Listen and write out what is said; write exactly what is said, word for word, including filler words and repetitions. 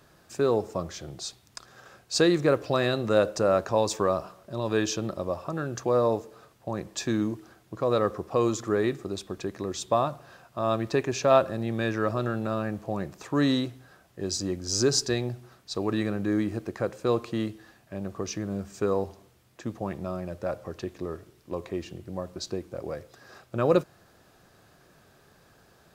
Fill functions. Say you've got a plan that uh, calls for an elevation of one hundred twelve point two. We'll call that our proposed grade for this particular spot. Um, you take a shot and you measure one hundred nine point three is the existing. So what are you going to do? You hit the cut fill key, and of course you're going to fill two point nine at that particular location. You can mark the stake that way. But now what if